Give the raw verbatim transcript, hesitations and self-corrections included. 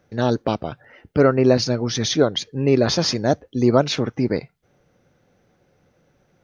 assassinar el Papa, però ni les negociacions ni l'assassinat li van sortir bé.